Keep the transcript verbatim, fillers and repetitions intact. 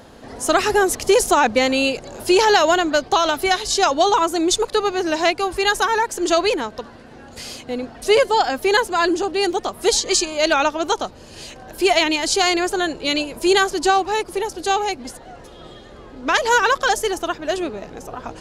صراحة كان كتير صعب، يعني في هلا وانا بطالع في اشياء والله العظيم مش مكتوبة مثل هيك، وفي ناس على العكس مجاوبينها. طب يعني في ض... في ناس مع المجاوبين ضطة، فيش شيء له علاقة بالضطة. في يعني اشياء يعني مثلا يعني في ناس بتجاوب هيك وفي ناس بتجاوب هيك، بس ما لها علاقة الأسئلة صراحة بالأجوبة يعني صراحة.